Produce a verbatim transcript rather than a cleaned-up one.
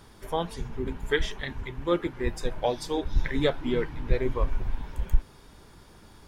Life forms including fish and invertebrates have also reappeared in the river.